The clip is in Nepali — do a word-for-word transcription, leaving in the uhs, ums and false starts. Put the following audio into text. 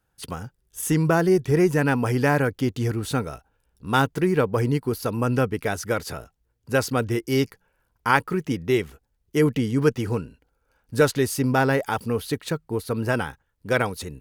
मा सिम्बाले धेरैजना महिला र केटीहरूसँग मातृ र बहिनीको सम्बन्ध विकास गर्छ, जसमध्ये एक, आकृती डेभ, एउटी युवती हुन्, जसले सिम्बालाई आफ्नो शिक्षकको सम्झना गराउँछिन्।